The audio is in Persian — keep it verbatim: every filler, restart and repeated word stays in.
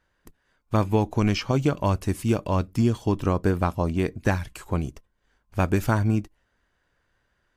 و واکنش‌های عاطفی عادی خود را به وقایع درک کنید و بفهمید